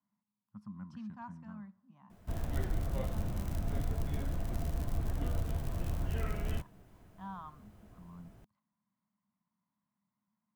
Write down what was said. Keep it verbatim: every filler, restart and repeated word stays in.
That's a membership Team Costco thing, huh? or yeah. Um